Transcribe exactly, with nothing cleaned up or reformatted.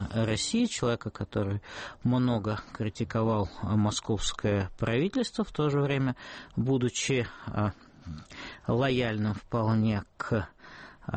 России, человека, который много критиковал московское правительство, в то же время будучи лояльным вполне к